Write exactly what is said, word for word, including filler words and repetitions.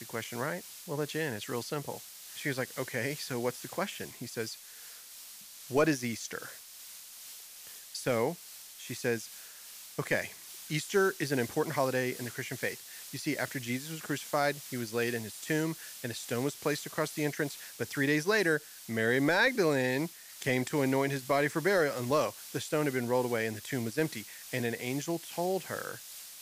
the question right? We'll let you in. It's real simple. She was like, okay, so what's the question? He says, what is Easter? So she says, okay, Easter is an important holiday in the Christian faith. You see, after Jesus was crucified, he was laid in his tomb, and a stone was placed across the entrance. But three days later, Mary Magdalene came to anoint his body for burial, and lo, the stone had been rolled away and the tomb was empty. And an angel told her